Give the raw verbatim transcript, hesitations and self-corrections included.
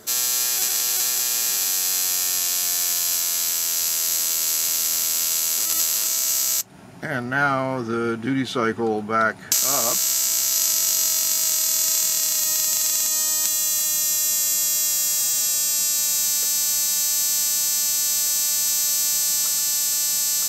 And now the duty cycle back up.